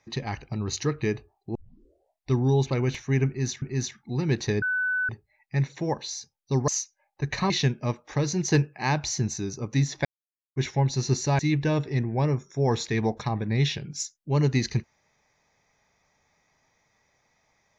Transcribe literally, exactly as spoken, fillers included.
to act unrestricted, the rules by which freedom is, is limited, and force, the rights, the combination of presence and absences of these factors, which forms a society conceived of in one of four stable combinations. One of these